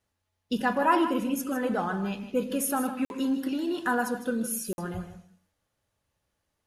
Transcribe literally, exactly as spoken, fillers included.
I caporali preferiscono le donne perché sono più inclini alla sottomissione.